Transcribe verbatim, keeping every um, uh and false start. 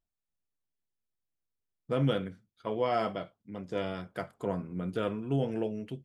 แล้วเหมือนเขาว่าแบบมันจะกัดกร่อนมันจะร่วงลงทุก